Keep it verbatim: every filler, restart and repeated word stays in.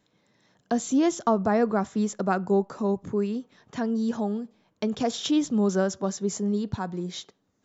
a series of biographies about Goh Koh Pui Tan Yee Hong and Catchick Moses was recently published